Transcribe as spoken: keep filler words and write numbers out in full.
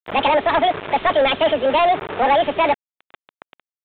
ده كلام الصحفي قصتي مع الشيخ الزنداني والرئيس السابق